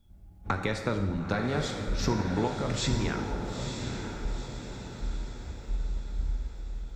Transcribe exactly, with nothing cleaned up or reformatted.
Aquestes muntanyes són un bloc hercinià.